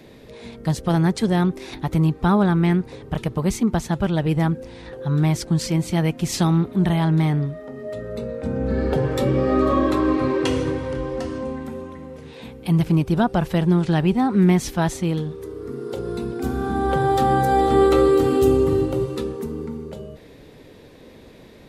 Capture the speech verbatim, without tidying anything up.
que ens poden ajudar a tenir pau a la ment perquè poguéssim passar per la vida amb més consciència de qui som realment. En definitiva, per fer-nos la vida més fàcil.